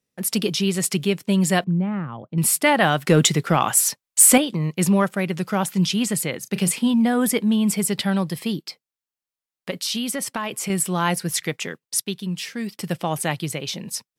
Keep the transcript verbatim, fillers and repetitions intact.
wants to get Jesus to give things up now instead of go to the cross. Satan is more afraid of the cross than Jesus is because he knows it means his eternal defeat. But Jesus fights his lies with Scripture, speaking truth to the false accusations.